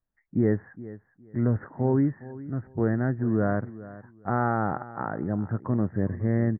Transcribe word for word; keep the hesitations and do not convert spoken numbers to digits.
y es los hobbies nos pueden ayudar a, a, digamos, a conocer gente,